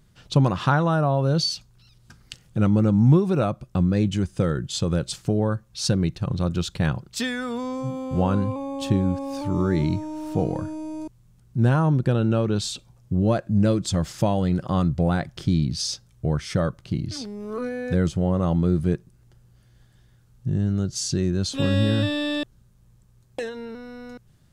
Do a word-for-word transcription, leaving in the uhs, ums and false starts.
So I'm going to highlight all this, and I'm going to move it up a major third. So that's four semitones. I'll just count. Two. One, two, three, four. Now I'm going to notice what notes are falling on black keys or sharp keys. There's one. I'll move it. And let's see this one here.